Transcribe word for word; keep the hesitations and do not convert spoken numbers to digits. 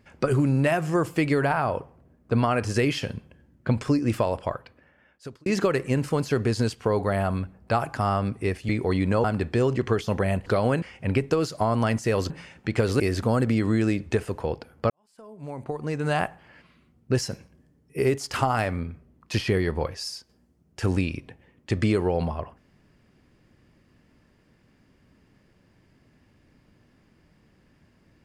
but who never figured out the monetization completely fall apart. So please go to influencer business program dot com if you or you know time to build your personal brand, go in and get those online sales, because it is going to be really difficult. But also, more importantly than that, listen, it's time to share your voice, to lead, to be a role model.